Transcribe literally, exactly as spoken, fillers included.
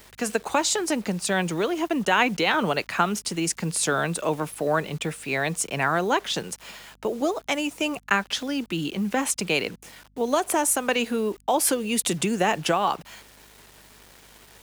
because the questions and concerns really haven't died down when it comes to these concerns over foreign interference in our elections. But will anything actually be investigated? Well, let's ask somebody who also used to do that job.